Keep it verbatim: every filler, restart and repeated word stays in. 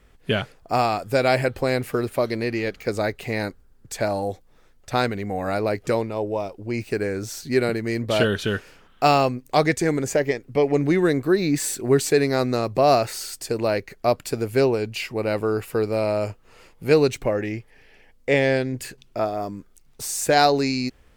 Yeah. Uh, that I had planned for the fucking idiot because I can't tell time anymore. I like don't know what week it is. You know what I mean? But sure, sure. Um, I'll get to him in a second. But when we were in Greece, we're sitting on the bus to like up to the village, whatever, for the village party, and um, Sally